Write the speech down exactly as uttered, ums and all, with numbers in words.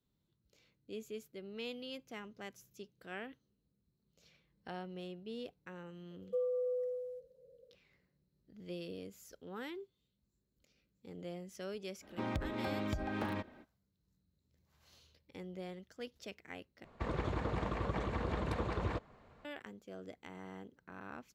This is the mini template sticker. Uh, maybe um this one, and then so just click on it and then click check icon until the end of